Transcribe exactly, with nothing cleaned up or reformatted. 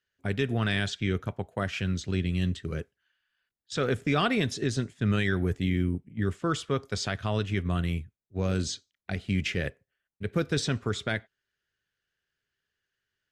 I did want to ask you a couple questions leading into it. So if the audience isn't familiar with you, your first book, The Psychology of Money, was a huge hit. To put this in perspective,